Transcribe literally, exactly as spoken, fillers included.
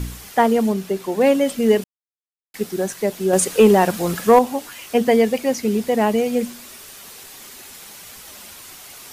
Talia Monteco Vélez, líder de escrituras creativas El Árbol Rojo, el taller de creación literaria y el